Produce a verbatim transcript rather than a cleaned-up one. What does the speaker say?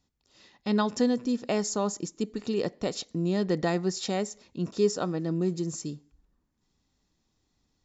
an alternative air source is typically attached near the diver's chest in case of an emergency